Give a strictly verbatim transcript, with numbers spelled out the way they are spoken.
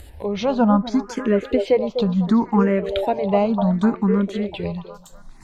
Aux Jeux olympiques, la spécialiste du dos enlève trois médailles dont deux en individuel.